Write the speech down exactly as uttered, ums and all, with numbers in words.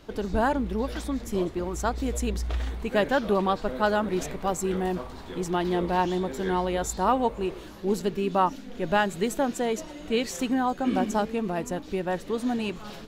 Ar bērnu drošas un cieņpilnas attiecības tikai tad domāt par kādām riska pazīmēm. Izmaiņām bērna emocionālajā stāvoklī, uzvedībā. Ja bērns distancējas, tie ir signāli, kam vecākiem vajadzētu pievērst uzmanību.